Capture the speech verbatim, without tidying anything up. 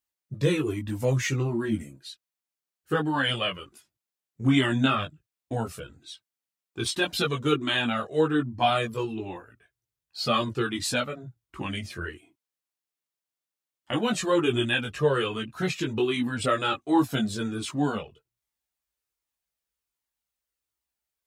Daily Devotional Readings. February eleventh. We are not orphans. The steps of a good man are ordered by the Lord. Psalm thirty-seven, twenty-three. I once wrote in an editorial that Christian believers are not orphans in this world.